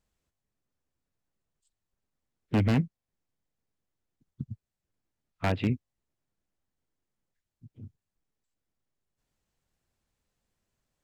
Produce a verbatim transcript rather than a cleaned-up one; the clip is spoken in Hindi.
हुँ, हुँ। हाँ जी।